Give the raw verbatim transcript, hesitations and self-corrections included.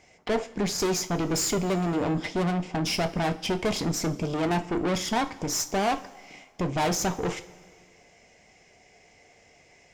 Dofproses wat die besoedeling in die omgewing van Shoprite Checkers in Sint Helena veroorsaak, te sterk, te wysig of